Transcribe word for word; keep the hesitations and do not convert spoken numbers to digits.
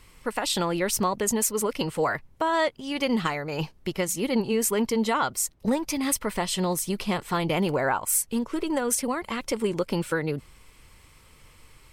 Professional your small business was looking for. But you didn't hire me because you didn't use LinkedIn Jobs. LinkedIn has professionals you can't find anywhere else, including those who aren't actively looking for a new